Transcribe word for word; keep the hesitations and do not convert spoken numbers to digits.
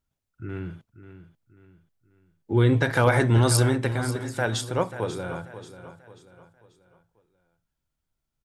مم. وانت كواحد منظم انت كمان بتدفع الاشتراك ولا؟